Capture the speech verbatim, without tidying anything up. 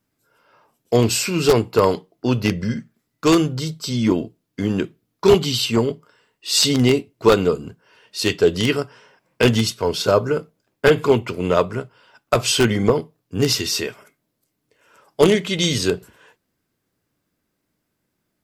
On sous-entend au début conditio, une condition sine qua non, c'est-à-dire indispensable, incontournable, absolument nécessaire. On utilise